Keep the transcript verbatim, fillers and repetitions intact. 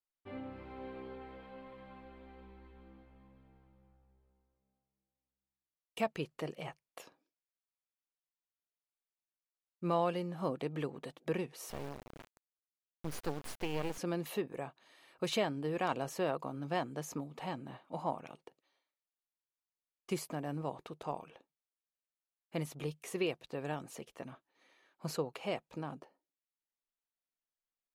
Kapitel ett. Malin hörde blodet brusa i ögonen. Hon stod stel som en fura och kände hur allas ögon vändes mot henne och Harald. Tystnaden var total. Hennes blick svepte över ansiktena. Hon såg häpnad.